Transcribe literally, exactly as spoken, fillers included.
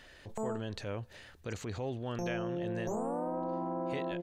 portamento. But if we hold one down and then hit